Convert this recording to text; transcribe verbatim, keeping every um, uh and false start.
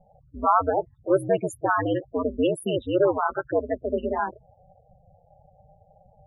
பாபர் உஸ்பெகிஸ்தானில் ஒரு தேசிய ஹீரோவாக கருதப்படுகிறார்.